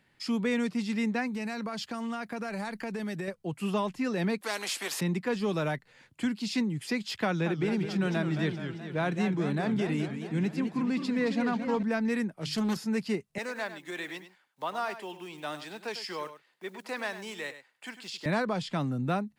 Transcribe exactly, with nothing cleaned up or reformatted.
Şube yöneticiliğinden genel başkanlığa kadar her kademede otuz altı yıl emek vermiş bir sendikacı olarak Türk İş'in yüksek çıkarları benim için önemlidir. Verdiğim bu önem gereği yönetim kurulu içinde yaşanan problemlerin aşılmasındaki en önemli görevin bana ait olduğu inancını taşıyor ve bu temenniyle Türk İş Genel Başkanlığından